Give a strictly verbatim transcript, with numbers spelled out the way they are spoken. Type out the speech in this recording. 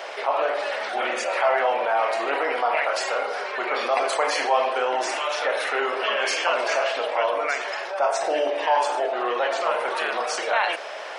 The public will need to carry on now delivering the manifesto. We've got another twenty-one bills to get through in this coming session of Parliament. That's all part of what we were elected on fifteen months ago.